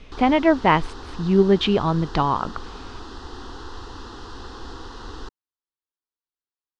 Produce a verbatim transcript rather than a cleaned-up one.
Senator Vest's eulogy on the dog.